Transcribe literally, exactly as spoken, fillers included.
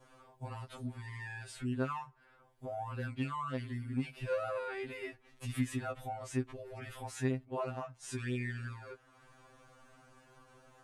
On l'a trouvé celui-là, on l'aime bien, il est unique, euh, il est difficile à prononcer pour vous les Français. Voilà, c'est...